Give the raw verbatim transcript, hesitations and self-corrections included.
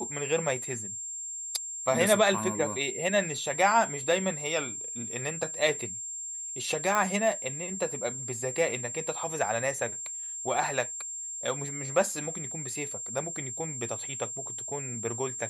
من غير ما يتهزم. يا فهنا بقى سبحان الفكرة في الله. ايه، هنا ان الشجاعة مش دايما هي ال... ال- ان انت تقاتل. الشجاعة هنا ان انت تبقى بالذكاء، انك انت تحافظ على ناسك واهلك. أو مش مش بس ممكن يكون بسيفك، ده ممكن يكون بتضحيتك، ممكن تكون برجولتك.